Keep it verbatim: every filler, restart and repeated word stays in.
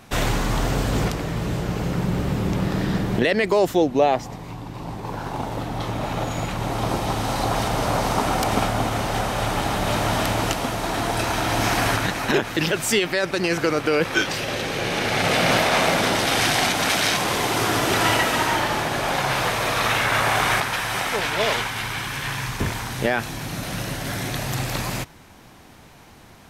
Let me go full blast. Let's see if Anthony is gonna do it. Oh, whoa. Yeah.